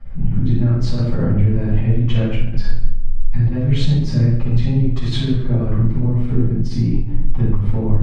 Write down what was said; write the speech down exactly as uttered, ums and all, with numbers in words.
who did not suffer under that heavy judgment, and ever since I have continued to serve God with more fervency than before.